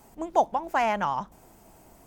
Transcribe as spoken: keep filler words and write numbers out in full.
มึงปกป้องแฟนเหรอ